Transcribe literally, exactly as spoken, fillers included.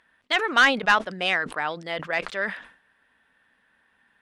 Never mind about the mayor, growled Ned Rector.